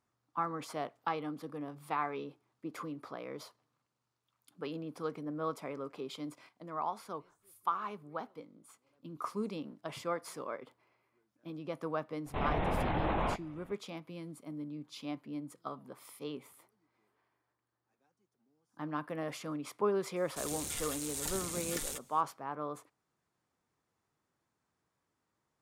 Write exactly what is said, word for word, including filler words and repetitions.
armor set items are going to vary between players. But you need to look in the military locations. And there are also five weapons, including a short sword. And you get the weapons by defeating the two river champions and the new champions of the faith. I'm not going to show any spoilers here, so I won't show any of the river raids or the boss battles.